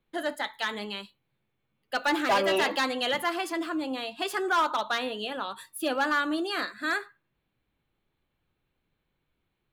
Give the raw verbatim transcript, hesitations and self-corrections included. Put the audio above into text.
เธอจะจัดการยังไงกับปัญหานี้จะจัดการยังไงแล้วจะให้ฉันทำยังไงให้ฉันรอต่อไปอย่างเงี้ยเหรอเสียเวลาไหมเนี่ยฮะ